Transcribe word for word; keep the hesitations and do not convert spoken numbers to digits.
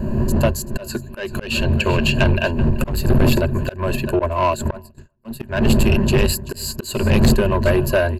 That's that's a great question, George, and, and obviously the question that, that most people want to ask. Once once we've managed to ingest this, this sort of external data and